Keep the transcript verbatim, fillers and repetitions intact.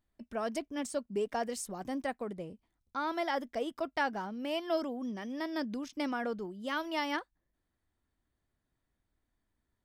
Project ನಡ್ಸೋಕ್ ಬೇಕಾದಷ್ಟ್ ಸ್ವಾತಂತ್ರ್ಯ ಕೊಡ್ದೆ ಆಮೇಲ್ ಅದ್ ಕೈಕೊಟ್ಟಾಗ ಮೇಲ್ನೋರು ನನ್ನನ್ನ ದೂಷಣೆ ಮಾಡೋದು ಯಾವ್ ನ್ಯಾಯ?!